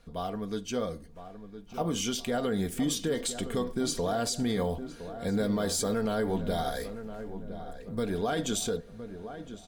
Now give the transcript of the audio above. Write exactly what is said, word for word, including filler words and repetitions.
The bottom of the jug. I was just gathering a few sticks to cook this last meal, and then my son and I will die. But Elijah said,